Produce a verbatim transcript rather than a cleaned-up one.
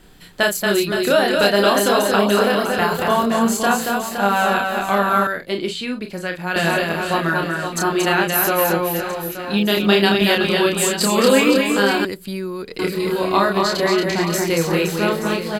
That's really That's good, good, but then also I know that like bath bombs and stuff uh, are an issue because I've had a, a plumber tell me that. So you know you might not be out of the woods totally uh, if you if you are vegetarian and trying to stay away from like